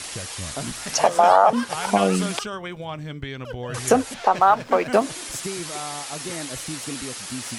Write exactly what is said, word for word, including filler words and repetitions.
تمام I'm not so sure we want him being aboard here. تمام قويتم. Steve, uh, again, uh, Steve's going to be at the D C